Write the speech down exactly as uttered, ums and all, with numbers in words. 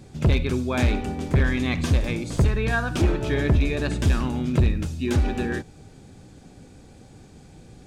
Take it away. Very next to a city of the future, geodesic domes in the future. They're